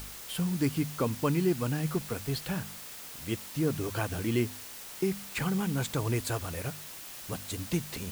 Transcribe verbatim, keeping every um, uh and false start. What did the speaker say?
सौदेखि कम्पनीले बनाएको प्रतिष्ठा वित्तीय धोखाधडीले एक क्षणमा नष्ट हुनेछ भनेर म चिन्तित थिएँ।